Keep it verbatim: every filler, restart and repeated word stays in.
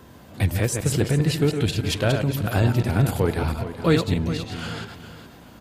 Ein Fest, das lebendig wird durch die Gestaltung von allen, die daran Freude haben. Euch nämlich.